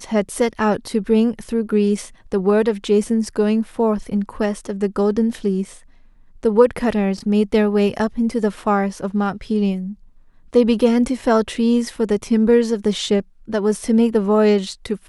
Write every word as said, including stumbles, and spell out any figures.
had set out to bring through Greece the word of Jason's going forth in quest of the golden fleece, the woodcutters made their way up into the forests of Mount Pelion. They began to fell trees for the timbers of the ship that was to make the voyage to